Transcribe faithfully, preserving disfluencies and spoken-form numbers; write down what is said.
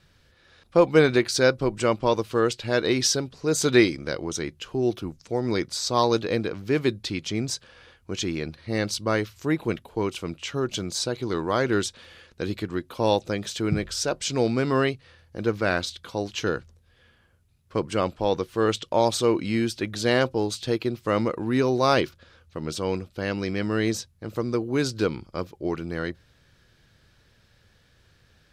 Pope Benedict said Pope John Paul the First had a simplicity that was a tool to formulate solid and vivid teachings, which he enhanced by frequent quotes from church and secular writers that he could recall thanks to an exceptional memory and a vast culture. Pope John Paul the First also used examples taken from real life, from his own family memories, and from the wisdom of ordinary people.